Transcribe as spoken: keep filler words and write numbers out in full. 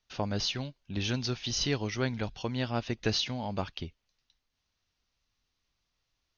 Formation, les jeunes officiers rejoignent leur première affectation embarquée.